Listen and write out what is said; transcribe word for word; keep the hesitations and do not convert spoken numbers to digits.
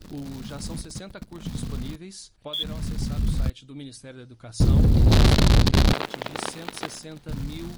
O, já são sessenta cursos disponíveis, poderão acessar o site do Ministério da Educação e atingir cento e sessenta mil